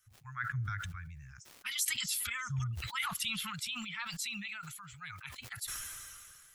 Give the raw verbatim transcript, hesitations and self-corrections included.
Or might come back to bite me in the ass. I just think it's fair to put playoff teams from a team we haven't seen make it out of the first round. I think that's